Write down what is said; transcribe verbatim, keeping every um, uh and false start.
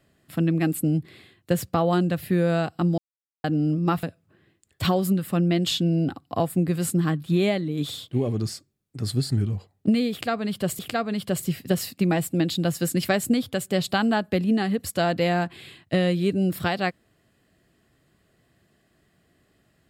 von dem Ganzen, dass Bauern dafür ermordet werden, Mafia, Tausende von Menschen auf dem Gewissen hat, jährlich. Du, aber das, das wissen wir doch. Nee, ich glaube nicht, dass ich glaube nicht, dass die, dass die meisten Menschen das wissen. Ich weiß nicht, dass der Standard Berliner Hipster, der äh, jeden Freitag